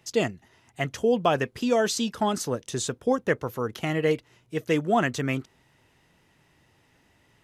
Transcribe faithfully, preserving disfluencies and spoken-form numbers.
in and told by the P R C consulate to support their preferred candidate if they wanted to maintain